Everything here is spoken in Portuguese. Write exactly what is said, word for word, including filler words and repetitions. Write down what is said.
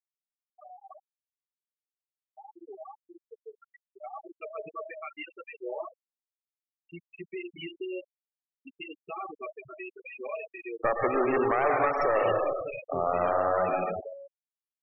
Para fazer uma ferramenta melhor que te permita pensar numa ferramenta melhor, entendeu? Para produzir mais massa. Ah.